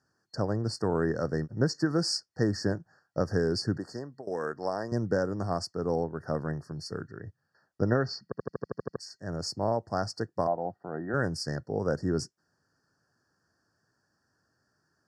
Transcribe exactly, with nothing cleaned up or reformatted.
telling the story of a mischievous patient of his who became bored lying in bed in the hospital recovering from surgery. The nurse in a small plastic bottle for a urine sample that he was